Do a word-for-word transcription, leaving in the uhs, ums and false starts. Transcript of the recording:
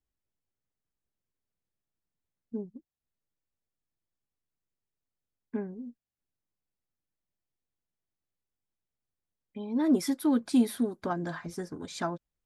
嗯嗯。诶，那你是做技术端的还是什么销？